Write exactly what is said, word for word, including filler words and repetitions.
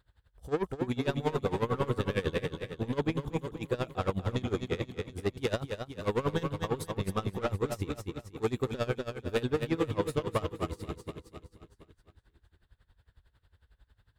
Fort উইলিয়ামৰ governor জেনেৰেলে ঊনবিংশ শতিকাৰ আৰম্ভণিলৈকে যেতিয়া গভৰ্ণমেণ্ট হাউচ নিৰ্মাণ কৰা হৈছিল কলিকতাৰ বেলভেডিয়েৰ হাউচত বাস কৰিছিল।